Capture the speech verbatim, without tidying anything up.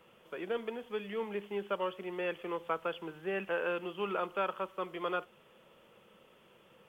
فإذا بالنسبة لليوم الاثنين سبعة وعشرين مايو ألفين وتسعطاش مازال نزول الأمطار خاصة بمناطق